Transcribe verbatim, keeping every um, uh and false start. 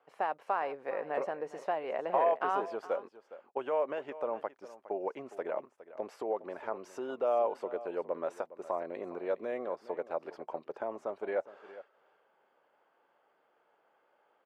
Fab Five när det sändes i Sverige, eller hur? Ja, precis, just det. Och jag, mig hittade de faktiskt på Instagram. De såg min hemsida och såg att jag jobbar med setdesign och inredning och såg att jag hade liksom kompetensen för det.